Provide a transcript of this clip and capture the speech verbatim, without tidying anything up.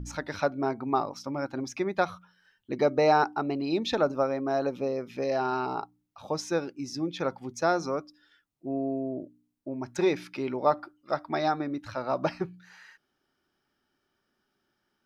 משחק אחד מהגמר. זאת אומרת, אני מסכים איתך לגבי המניעים של הדברים האלה, והחוסר איזון של הקבוצה הזאת, הוא, הוא מטריף, כאילו רק, רק מיאמי מתחרה בהם.